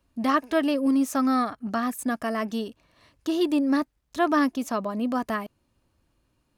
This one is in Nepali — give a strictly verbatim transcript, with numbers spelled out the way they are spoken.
डाक्टरले उनीसँग बाँच्नका लागि केही दिन मात्र बाँकी छ भनी बताए।